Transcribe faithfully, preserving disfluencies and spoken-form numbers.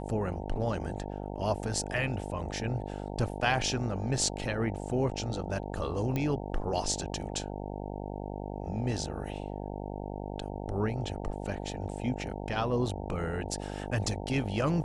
for employment, office, and function to fashion the miscarried fortunes of that colonial prostitute. Misery. To bring to perfection future gallows birds, and to give young